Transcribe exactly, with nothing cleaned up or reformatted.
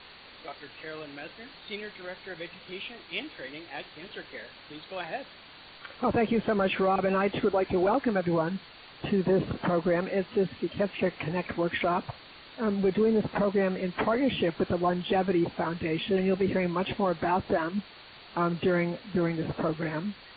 Doctor Carolyn Messner, Senior Director of Education and Training at Cancer Care. Please go ahead. Well, thank you so much, Rob, and I too would like to welcome everyone to this program. It's this the Cancer Care Connect workshop. Um, we're doing this program in partnership with the Longevity Foundation, and you'll be hearing much more about them um, during during this program.